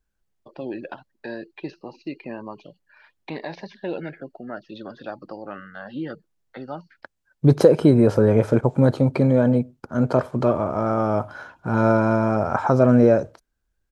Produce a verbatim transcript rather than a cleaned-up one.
تطور الأخ- آه، قصصي كما نظر. لكن هل تعتقد أن الحكومات يجب أن تلعب دورا هي أيضا؟ بالتأكيد يا صديقي، فالحكومات يمكن يعني أن ترفض آه، آه، حظرا